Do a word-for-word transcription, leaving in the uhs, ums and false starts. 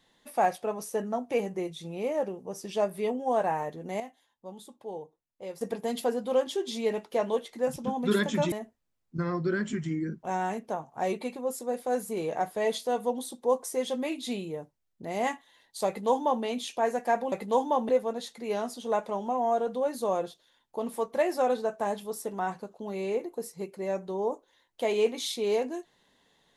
Faz para você não perder dinheiro, você já vê um horário, né? Vamos supor, é, você pretende fazer durante o dia, né? Porque à noite criança normalmente fica Durante o dia. cansada, né? Não, durante o dia. Ah, então. Aí o que que você vai fazer? A festa, vamos supor que seja meio-dia, né? Só que normalmente os pais acabam, só que normalmente levando as crianças lá para uma hora, duas horas. Quando for três horas da tarde, você marca com ele, com esse recreador, que aí ele chega.